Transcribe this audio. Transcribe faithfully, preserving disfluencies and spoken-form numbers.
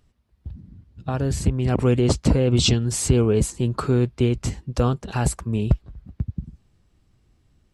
Other similar British television series included Don't Ask Me!